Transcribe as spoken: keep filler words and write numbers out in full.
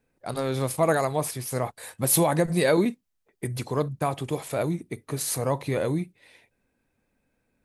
انا مش بتفرج على مصري الصراحه، بس هو عجبني قوي. الديكورات بتاعته تحفه قوي، القصه راقيه قوي.